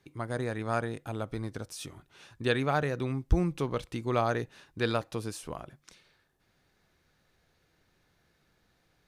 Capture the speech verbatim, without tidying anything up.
magari arrivare alla penetrazione, di arrivare ad un punto particolare dell'atto sessuale.